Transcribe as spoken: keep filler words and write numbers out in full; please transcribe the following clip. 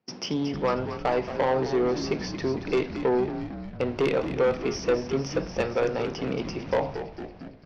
T one five four zero six two eight zero and date of birth is seventeenth September nineteen eighty-four.